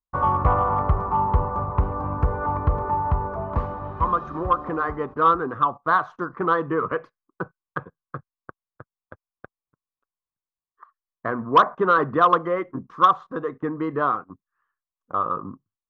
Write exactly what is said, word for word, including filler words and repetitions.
How much more can I get done and how faster can I do it? And what can I delegate and trust that it can be done? Um,